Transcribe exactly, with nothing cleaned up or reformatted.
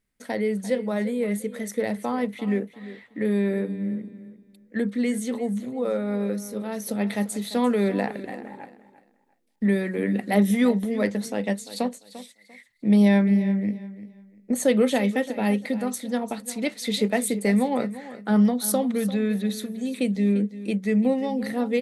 allait se dire, bon allez, euh, c'est presque la fin, et puis le, le, le plaisir au bout euh, sera, sera gratifiant, le, la, la, le, le- la, la vue au bout, on va dire, sera gratifiante. Mais euh, c'est rigolo, j'arrive pas à te parler que d'un souvenir en particulier, parce que je sais pas, c'est tellement euh, un ensemble de, de souvenirs et de, et de moments gravés.